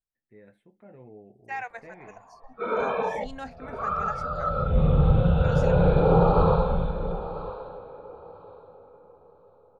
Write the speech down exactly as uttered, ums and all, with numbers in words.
¿De azúcar o, o Claro, me faltó el stevia? azúcar. Sí, no es que me faltó el azúcar. Pero sí le-